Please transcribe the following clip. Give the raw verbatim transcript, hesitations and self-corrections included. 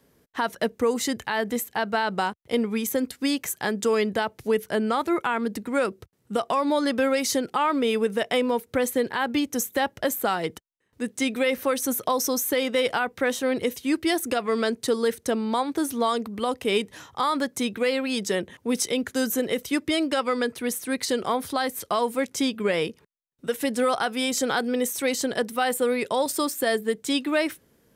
have approached Addis Ababa in recent weeks and joined up with another armed group, the Oromo Liberation Army, with the aim of pressing Abiy to step aside. The Tigray forces also say they are pressuring Ethiopia's government to lift a months-long blockade on the Tigray region, which includes an Ethiopian government restriction on flights over Tigray. The Federal Aviation Administration advisory also says the Tigray